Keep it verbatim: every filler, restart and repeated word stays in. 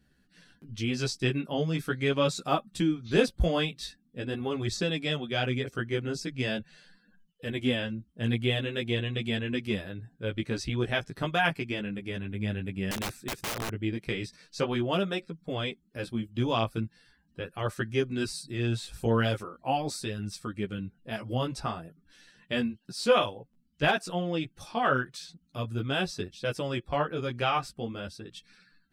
Jesus didn't only forgive us up to this point, and then when we sin again, we got to get forgiveness again and again and again and again and again and again, uh, because he would have to come back again and again and again and again if, if that were to be the case. So we want to make the point, as we do often, that our forgiveness is forever. All sins forgiven at one time. And so that's only part of the message. That's only part of the gospel message.